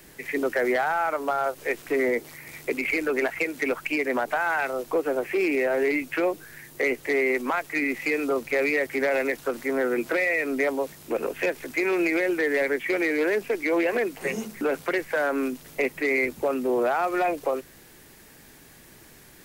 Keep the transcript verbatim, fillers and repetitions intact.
diciendo que había armas, este, diciendo que la gente los quiere matar, cosas así, ha dicho. Este, Macri diciendo que había que tirar a Néstor Kirchner del tren, digamos, bueno, o sea, se tiene un nivel de, de agresión y de violencia que obviamente lo expresan este, cuando hablan, cuando